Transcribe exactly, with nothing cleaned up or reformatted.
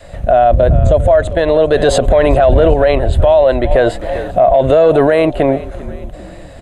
Uh, but so far it's been a little bit disappointing how little rain has fallen, because uh, although the rain can